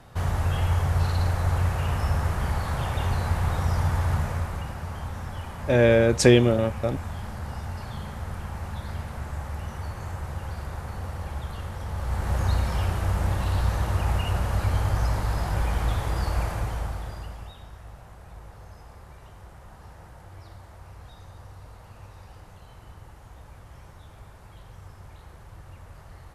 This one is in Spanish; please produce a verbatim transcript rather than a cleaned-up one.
Eh, sí, me da bastante.